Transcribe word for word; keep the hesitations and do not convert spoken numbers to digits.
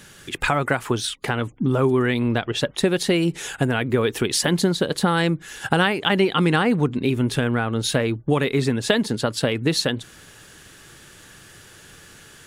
Each paragraph was kind of lowering that receptivity, and then I'd go it through each sentence at a time. And I, I, I mean, I wouldn't even turn around and say what it is in the sentence. I'd say this sentence